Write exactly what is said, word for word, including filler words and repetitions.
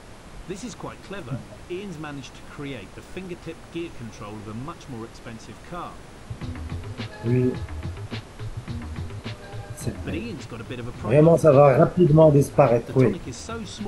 This is quite clever. Ian's managed to create the fingertip gear control of a much more expensive car. Oui. But Ian's got a bit of a problem. Vraiment, ça va rapidement disparaître. Oui.